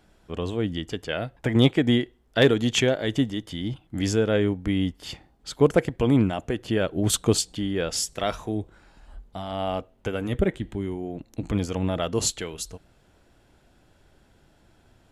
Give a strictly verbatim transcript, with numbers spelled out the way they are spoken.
v rozvoji dieťaťa, tak niekedy aj rodičia, aj tie deti vyzerajú byť skôr také plný napätia, úzkosti a strachu a teda neprekypujú úplne zrovna radosťou z toho.